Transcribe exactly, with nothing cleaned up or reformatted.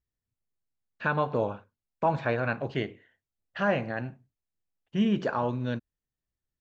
ห้ามมอบตัวต้องใช้เท่านั้นโอเคถ้าอย่างนั้นพี่จะเอาเงิน